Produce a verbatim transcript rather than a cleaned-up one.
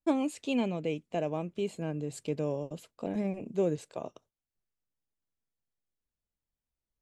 好きなので言ったらワンピースなんですけど、そこら辺どうですか？